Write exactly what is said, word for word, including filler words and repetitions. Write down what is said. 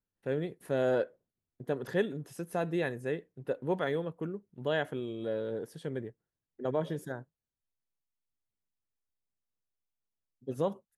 فاهمني؟ ف انت متخيل انت ست ساعات دي يعني ازاي؟ انت ربع يومك كله ضايع في ال- السوشيال ميديا من اربعة وعشرين ساعه. بالظبط.